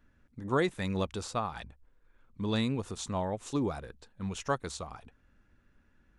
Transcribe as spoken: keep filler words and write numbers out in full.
The gray thing leapt aside. M'Ling, with a snarl, flew at it and was struck aside.